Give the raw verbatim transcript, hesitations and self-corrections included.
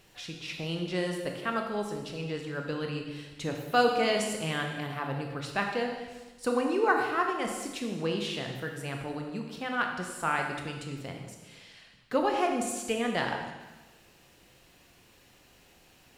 She changes the chemicals and changes your ability to focus and, and have a new perspective. So when you are having a situation, for example, when you cannot decide between two things, go ahead and stand up